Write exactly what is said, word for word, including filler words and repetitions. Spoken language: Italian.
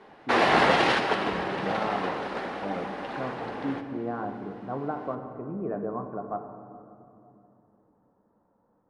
Altri. Da un lato anche femminile abbiamo anche la parte